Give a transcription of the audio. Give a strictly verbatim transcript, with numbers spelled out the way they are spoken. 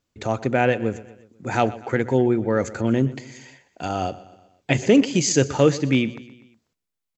talked about it with how critical we were of Conan. Uh, I think he's supposed to be